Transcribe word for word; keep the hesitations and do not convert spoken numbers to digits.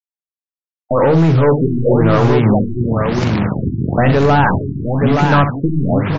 Our only hope is in our wings, and alas, we cannot see us.